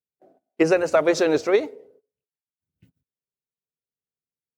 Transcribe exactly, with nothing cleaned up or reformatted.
Is an established industry?